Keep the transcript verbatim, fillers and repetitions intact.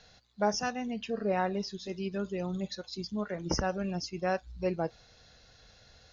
Basada en hechos reales sucedidos de un exorcismo realizado en la Ciudad del Vaticano.